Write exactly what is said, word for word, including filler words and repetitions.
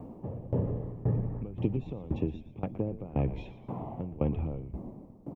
Most of the scientists packed their bags and went home.